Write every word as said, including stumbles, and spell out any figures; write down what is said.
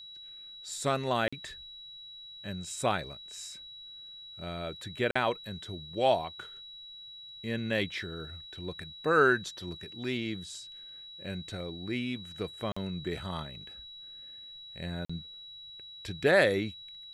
sunlight and silence, uh, to get out and to walk in nature, to look at birds, to look at leaves, and to leave the phone behind. And today,